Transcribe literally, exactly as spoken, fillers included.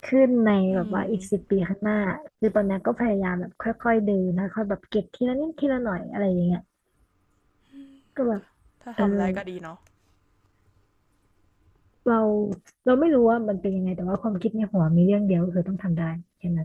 ขึ้นในอืแบบว่าอีกสิบมปีข้างหน้าคือตอนเนี้ยก็พยายามแบบค่อยๆเดินนะค่อยแบบเก็บทีละนิดทีละหน่อยอะไรอย่างเงี้ยก็แบบถ้าเออทำได้ก็ดีเนาะเราเราไม่รู้ว่ามันเป็นยังไงแต่ว่าความคิดในหัวมีเรื่องเดียวก็คือต้องทำได้แค่นั้น